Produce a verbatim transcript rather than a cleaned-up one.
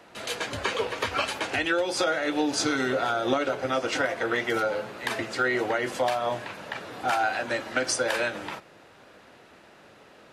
And you're also able to uh, load up another track, a regular M P three or WAV file, uh, and then mix that in.